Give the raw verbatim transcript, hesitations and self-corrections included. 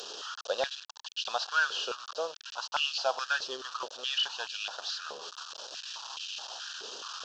Понятно, что Москва и Вашингтон останутся обладателями крупнейших ядерных арсеналов.